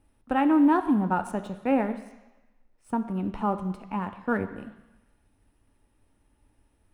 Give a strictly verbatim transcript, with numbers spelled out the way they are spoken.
But I know nothing about such affairs. Something impelled him to add hurriedly.